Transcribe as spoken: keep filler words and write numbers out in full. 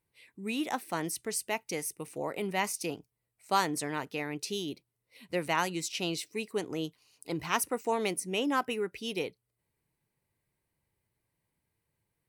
Read a fund's prospectus before investing. Funds are not guaranteed. Their values change frequently, and past performance may not be repeated.